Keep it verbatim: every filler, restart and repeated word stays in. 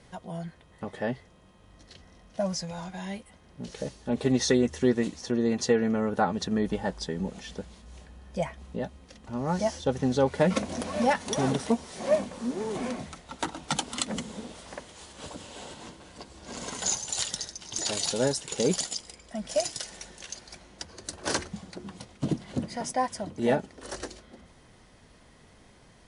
that one. Okay. Those are all right. Okay. And can you see through the through the interior mirror without having to move your head too much? The... Yeah. Yeah. All right. Yeah. So everything's okay. Yeah. Wonderful. Okay. So there's the key. Thank you. Shall I start on? Yeah.